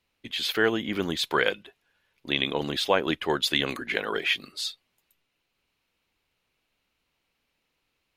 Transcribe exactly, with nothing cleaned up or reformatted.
Age is fairly evenly spread, leaning only slightly towards the younger generations.